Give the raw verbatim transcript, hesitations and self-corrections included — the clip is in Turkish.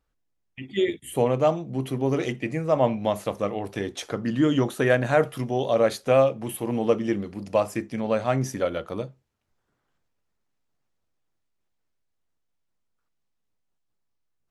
Peki sonradan bu turboları eklediğin zaman bu masraflar ortaya çıkabiliyor, yoksa yani her turbo araçta bu sorun olabilir mi? Bu bahsettiğin olay hangisiyle alakalı?